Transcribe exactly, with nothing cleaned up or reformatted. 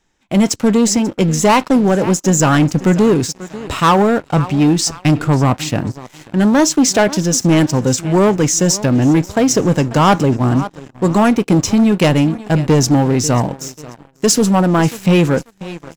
And it's producing exactly what it was designed to produce: power, abuse, and corruption. And unless we start to dismantle this worldly system and replace it with a godly one, we're going to continue getting abysmal results. This was one of my favorite